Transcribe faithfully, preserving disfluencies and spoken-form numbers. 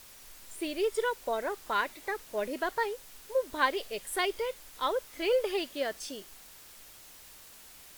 ସିରିଜ୍‌ର ପର ପାର୍ଟ୍‌ଟା ପଢ଼ିବା ପାଇଁ ମୁଁ ଭାରି ଏକ୍ସାଇଟେଡ୍ ଆଉ ଥ୍ରିଲ୍‌ଡ୍ ହେଇକି ଅଛି!